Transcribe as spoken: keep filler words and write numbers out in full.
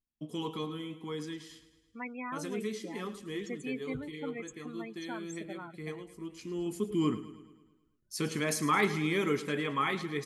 colocando em coisas, fazendo investimentos mesmo, entendeu? Que eu pretendo ter, que rendam frutos no futuro. Se eu tivesse mais dinheiro, eu estaria mais diversificado.